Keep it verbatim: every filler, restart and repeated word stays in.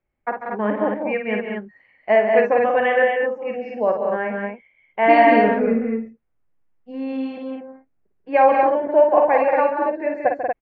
Não é? Obviamente. Uh, foi só uma maneira de conseguir o slot, não é? Uh, e, e ela perguntou, opa, eu na altura pensei,